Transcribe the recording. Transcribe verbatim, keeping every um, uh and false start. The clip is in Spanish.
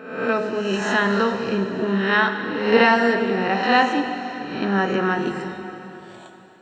profundizando en un grado de primera clase en matemática.